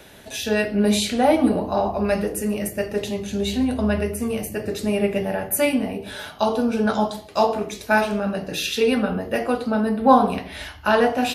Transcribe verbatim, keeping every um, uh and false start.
Przy myśleniu o, o medycynie estetycznej, przy myśleniu o medycynie estetycznej regeneracyjnej, o tym, że no, od, oprócz twarzy mamy też szyję, mamy dekolt, mamy dłonie, ale ta